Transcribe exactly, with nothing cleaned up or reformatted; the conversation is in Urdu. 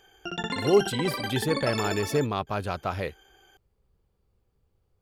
وہ چیز جسے پیمانے سے ماپا جاتا ہے۔